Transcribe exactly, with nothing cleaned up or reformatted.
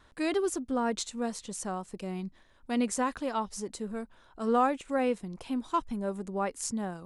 Gerda was obliged to rest herself again, when exactly opposite to her a large raven came hopping over the white snow.